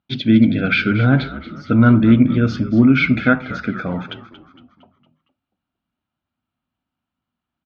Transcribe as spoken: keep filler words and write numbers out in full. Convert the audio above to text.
Nicht wegen ihrer Schönheit, sondern wegen ihres symbolischen Charakters gekauft.